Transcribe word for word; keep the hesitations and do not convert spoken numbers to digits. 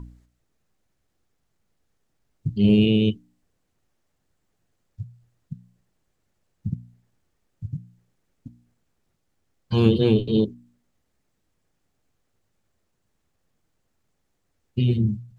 อืมอืมอืมอืมอืม